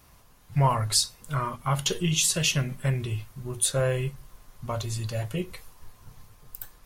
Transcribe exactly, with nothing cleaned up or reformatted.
Marks. Uh, after each session, Andy would say, "But is it epic?"